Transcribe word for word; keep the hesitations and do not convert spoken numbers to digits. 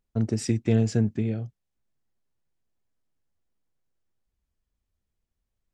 Antes sí tiene sentido.